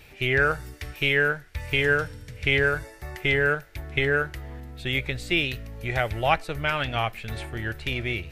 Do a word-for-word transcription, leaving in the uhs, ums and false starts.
here, here, here, here, here, here. So you can see you have lots of mounting options for your T V.